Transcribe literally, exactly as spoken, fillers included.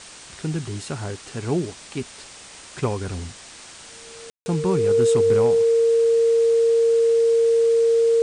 kunde bli så här tråkigt, klagar hon. Som började så bra.